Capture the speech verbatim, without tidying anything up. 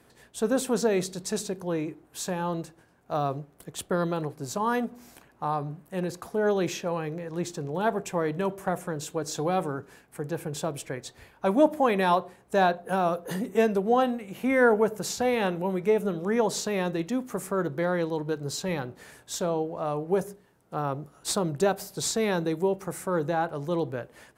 So this was a statistically sound um, experimental design, um, and is clearly showing, at least in the laboratory, no preference whatsoever for different substrates. I will point out that uh, in the one here with the sand, when we gave them real sand, they do prefer to bury a little bit in the sand. So uh, with um, some depth to sand, they will prefer that a little bit.